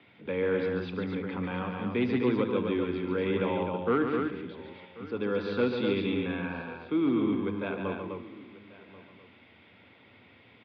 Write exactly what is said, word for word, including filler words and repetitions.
bears in the spring that come out, and basically what they'll do is raid all the bird food. And so they're associating that food with that local.